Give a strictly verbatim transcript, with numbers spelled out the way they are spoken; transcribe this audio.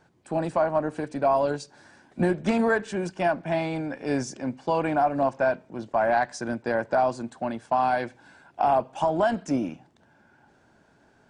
two thousand five hundred fifty dollars. Newt Gingrich, whose campaign is imploding, I don't know if that was by accident there, one thousand twenty-five dollars. Uh, Pawlenty,